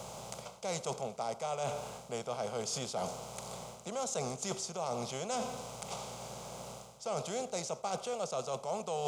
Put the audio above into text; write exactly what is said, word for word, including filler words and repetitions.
繼續同大家咧嚟到係去思想點樣承接《使徒行傳》呢？《使徒行傳》第十八章嘅時候就講到